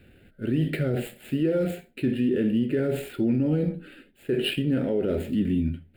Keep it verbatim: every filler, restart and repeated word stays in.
Rika scias, ke ĝi eligas sonojn, sed ŝi ne aŭdas ilin.